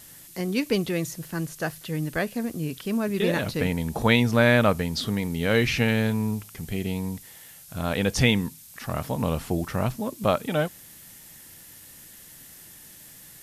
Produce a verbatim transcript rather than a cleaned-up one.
And you've been doing some fun stuff during the break, haven't you, Kim? What have you yeah, been up to? Yeah, I've been in Queensland. I've been swimming in the ocean, competing uh, in a team triathlon, not a full triathlon, but, you know.